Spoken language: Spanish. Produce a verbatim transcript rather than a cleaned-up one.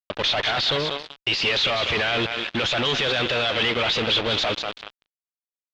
por si acaso, y si eso al final, los anuncios de antes de la película siempre se pueden saltar.